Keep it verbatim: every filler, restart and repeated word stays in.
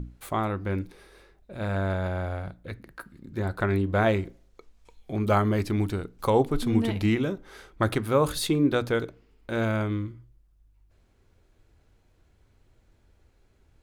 vader ben, uh, ik ja, kan er niet bij om daarmee te moeten kopen, te moeten nee. dealen. Maar ik heb wel gezien dat er... Um,